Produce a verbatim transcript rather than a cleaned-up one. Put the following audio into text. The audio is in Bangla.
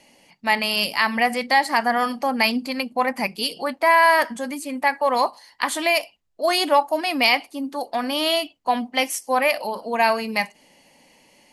মানে আমরা যেটা সাধারণত নাইন টেনে করে থাকি ওইটা যদি চিন্তা করো, আসলে ওই রকমই ম্যাথ কিন্তু অনেক কমপ্লেক্স করে ও- ওরা ওই ম্যাথ